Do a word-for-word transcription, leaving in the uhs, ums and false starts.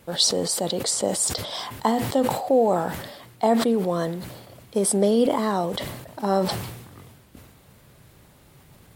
forces that exist. At the core, everyone is made out of